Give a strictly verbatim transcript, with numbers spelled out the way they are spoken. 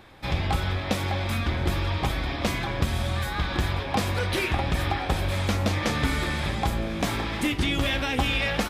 Did you ever hear?